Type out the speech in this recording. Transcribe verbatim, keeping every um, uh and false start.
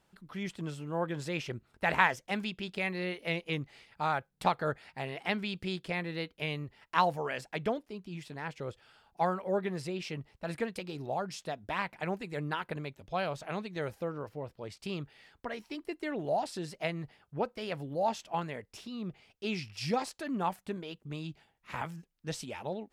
Houston is an organization that has M V P candidate in, in uh, Tucker and an M V P candidate in Alvarez. I don't think the Houston Astros are an organization that is going to take a large step back. I don't think they're not going to make the playoffs. I don't think they're a third or a fourth place team, but I think that their losses and what they have lost on their team is just enough to make me have the Seattle